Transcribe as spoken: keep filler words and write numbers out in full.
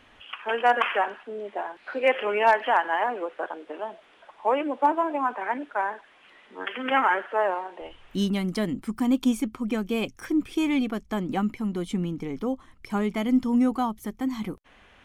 별다르지 않습니다. 크게 동요하지 않아요, 이곳 사람들은. 거의 뭐 평상생활 다 하니까. 신경 안 써요. 네. 이 년 전 북한의 기습 포격에 큰 피해를 입었던 연평도 주민들도 별다른 동요가 없었던 하루.